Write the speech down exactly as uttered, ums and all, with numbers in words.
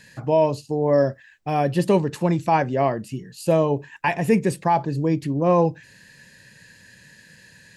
balls for uh, just over twenty-five yards here. So I, I think this prop is way too low.